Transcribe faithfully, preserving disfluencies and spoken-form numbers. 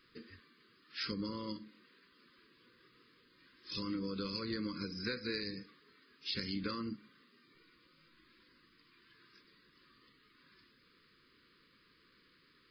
شما خانواده های معزز شهیدان